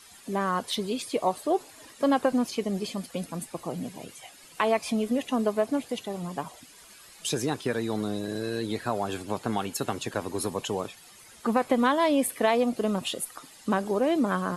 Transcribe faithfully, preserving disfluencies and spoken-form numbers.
dla trzydziestu osób, to na pewno z siedemdziesiąt pięć tam spokojnie wejdzie. A jak się nie zmieszczą do wewnątrz, to jeszcze na dachu. Przez jakie rejony jechałaś w Gwatemali? Co tam ciekawego zobaczyłaś? Gwatemala jest krajem, który ma wszystko. Ma góry, ma